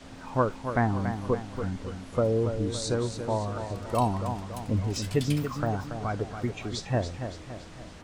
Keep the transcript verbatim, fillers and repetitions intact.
heart-bound footprint of foe who so far had gone in his hidden craft by the creature's head,